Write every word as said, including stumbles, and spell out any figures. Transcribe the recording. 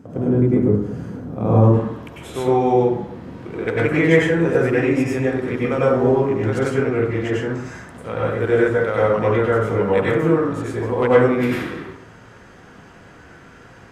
people. Uh, so replication is very easy, and people are more interested in replication. Uh, if there is that uh, model transfer model, why don't we